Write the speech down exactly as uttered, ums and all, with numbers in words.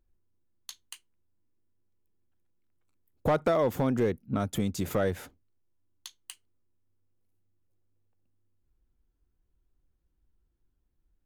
Quarter of hundred na twenty-five.